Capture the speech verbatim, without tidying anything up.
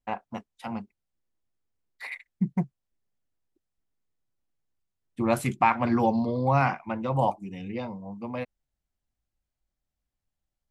อ่ะนะช่างมันจูราสสิคปาร์คมันรวมมั่วมันก็บอกอยู่ในเรื่องมันก็ไม่